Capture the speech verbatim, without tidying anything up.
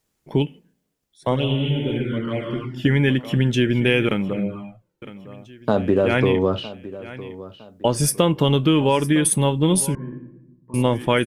Kul, sana yemin ederim bak artık kimin eli kimin cebindeye döndü ha. Ha biraz da o Yani var. asistan tanıdığı var diye sınavda nasıl bundan